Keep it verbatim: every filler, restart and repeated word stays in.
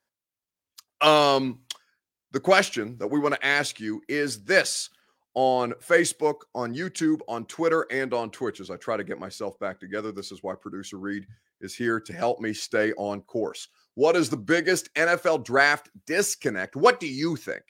Um, the question that we want to ask you is this on Facebook, on YouTube, on Twitter, and on Twitch. As I try to get myself back together, this is why producer Reed is here to help me stay on course. What is the biggest N F L draft disconnect? What do you think